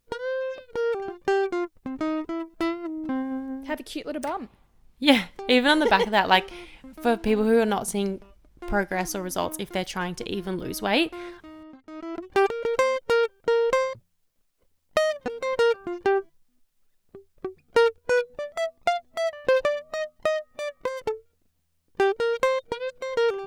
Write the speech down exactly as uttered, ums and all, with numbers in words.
Have a cute little bum. Yeah, even on the back of that, like for people who are not seeing progress or results if they're trying to even lose weight.